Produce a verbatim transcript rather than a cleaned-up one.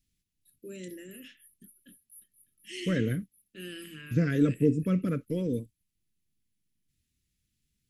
Escuela. escuela. O Ajá, sea, y la puedo pues. ocupar para todo.